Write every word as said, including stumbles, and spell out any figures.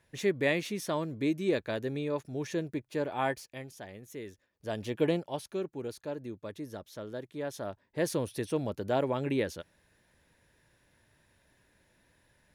एकुणशे ब्यांयशीं सावन Bedi Akademi of motion picture arts and sciences, जांचे कडेन ऑस्कर पुरस्कार दिवपाची जापसालदारकी आसा, हे संस्थेचो मतदार वांगडी आसा.